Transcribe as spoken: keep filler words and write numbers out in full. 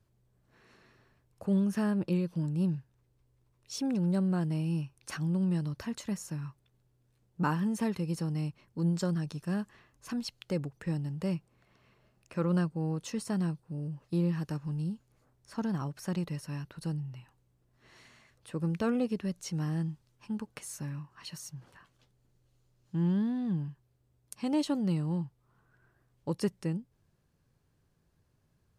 공삼일공님, 십육 년 만에 장롱면허 탈출했어요. 마흔 살 되기 전에 운전하기가 삼십 대 목표였는데 결혼하고 출산하고 일하다 보니 서른아홉 살이 돼서야 도전했네요. 조금 떨리기도 했지만 행복했어요. 하셨습니다. 음, 해내셨네요. 어쨌든